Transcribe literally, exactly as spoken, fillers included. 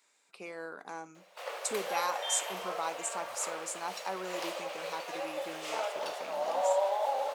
care um, to adapt and provide this type of service. And I, I really do think they're happy to be doing that for their families.